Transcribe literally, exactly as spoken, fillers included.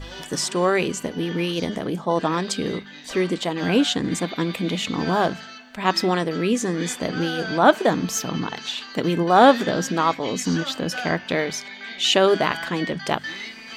The stories that we read and that we hold on to through the generations of unconditional love. Perhaps one of the reasons that we love them so much, that we love those novels in which those characters show that kind of depth.